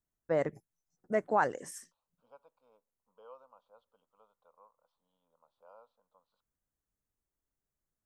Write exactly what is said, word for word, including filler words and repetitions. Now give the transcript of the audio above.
Ver, ¿de cuáles? Fíjate que veo demasiadas películas de terror, así demasiadas, entonces